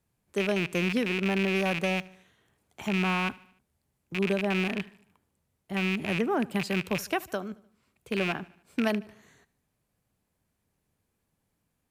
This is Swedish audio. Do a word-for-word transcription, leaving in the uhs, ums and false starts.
det var inte en jul, men vi hade hemma goda vänner. En, ja, det var kanske en påskafton till och med. Men